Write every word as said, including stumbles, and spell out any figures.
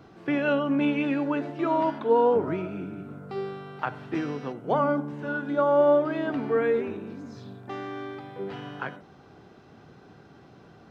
Fill me with your glory. I feel the warmth of your embrace.